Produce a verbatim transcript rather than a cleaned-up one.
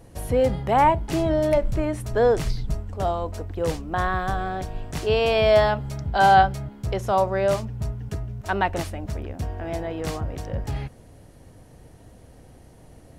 Sit back and let this thug clog up your mind. Yeah, uh, it's all real. I'm not gonna sing for you. I mean, I know you don't want me to.